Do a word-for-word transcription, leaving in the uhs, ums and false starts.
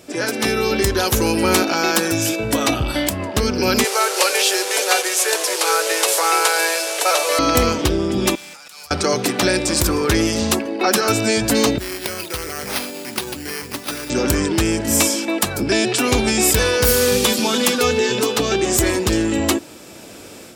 Tears be rolling down from my eyes. Good money, bad money, shaping at the same thing I define. Uh, I talk it plenty story. I just need two billion dollars. Your limits. The truth be said, if money no dey, nobody send you.